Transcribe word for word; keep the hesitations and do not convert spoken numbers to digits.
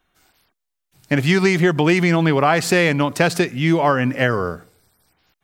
And if you leave here believing only what I say and don't test it, you are in error.